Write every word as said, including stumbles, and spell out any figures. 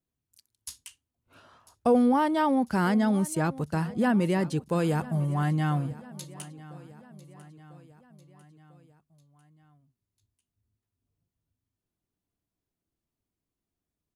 Ọwụwa anyanwụ ka anyanwụ si apụta, ya mere a ji kpọọ ya ọwụwa anyanwụ.